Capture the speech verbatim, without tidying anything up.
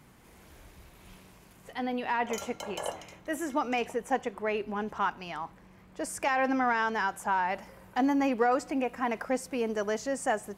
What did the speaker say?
And then you add your chickpeas. This is what makes it such a great one-pot meal. Just scatter them around the outside. And then they roast and get kind of crispy and delicious as the